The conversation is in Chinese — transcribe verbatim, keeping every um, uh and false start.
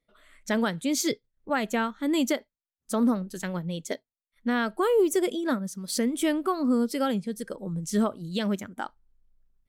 掌管军事、外交和内政，总统就掌管内政。那关于这个伊朗的什么神权共和最高领袖这个，我们之后一样会讲到。